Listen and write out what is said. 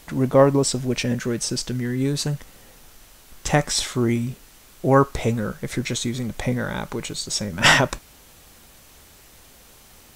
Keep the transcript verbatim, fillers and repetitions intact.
regardless of which Android system you're using. Text-free or Pinger if you're just using the Pinger app, which is the same app.